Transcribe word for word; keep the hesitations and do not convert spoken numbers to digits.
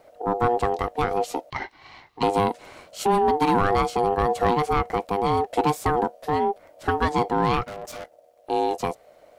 오 번 정도면 할 수 있다. 근데 이제 시민분들이 원하시는 건 저희가 생각할 때는 비례성 높은 선거제도의 이제